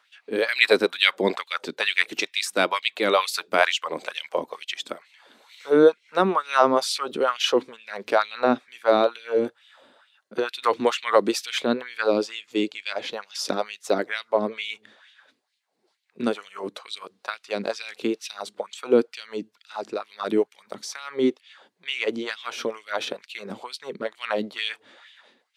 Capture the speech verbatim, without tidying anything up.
Említetted ugye a pontokat, tegyük egy kicsit tisztába, mi kell ahhoz, hogy Párizsban ott legyen Palkovics István? Nem mondanám azt, hogy olyan sok minden kellene, mivel ö, ö, tudok most maga biztos lenni, mivel az év végi versenyem a számít Zágrábban, ami nagyon jót hozott. Tehát ilyen ezerkétszáz pont fölötti, amit általában már jó pontnak számít. Még egy ilyen hasonló versenyt kéne hozni, meg van egy